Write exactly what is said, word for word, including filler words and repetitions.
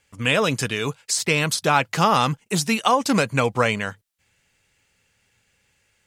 Mailing to do, Stamps dot com is the ultimate no-brainer.